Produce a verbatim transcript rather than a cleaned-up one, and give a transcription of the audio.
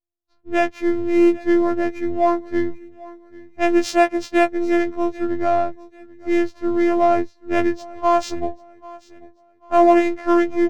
that you need to or that you want to. And the second step in getting closer to God is to realize that it's possible. I want to encourage you